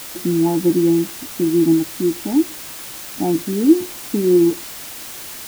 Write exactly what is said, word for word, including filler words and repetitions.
more videos for you in the future. Thank you to